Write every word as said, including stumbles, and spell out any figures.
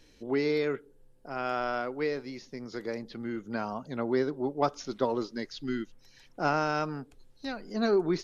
where uh, where these things are going to move now. You know, where what's the dollar's next move? Um, you know, you know, we